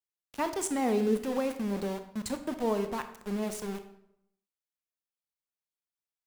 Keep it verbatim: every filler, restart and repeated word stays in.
Countess Mary moved away from the door and took the boy back to the nursery.